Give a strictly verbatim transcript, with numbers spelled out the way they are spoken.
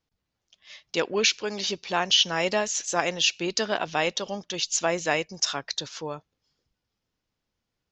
Der ursprüngliche Plan Schneiders sah eine spätere Erweiterung durch zwei Seitentrakte vor.